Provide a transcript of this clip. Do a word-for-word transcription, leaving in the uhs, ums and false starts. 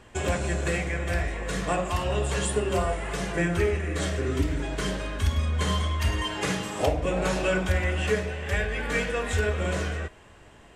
Dat je tegen mij, maar alles is te laat, ben weer eens verliefd. Op een ander meisje en ik weet dat ze me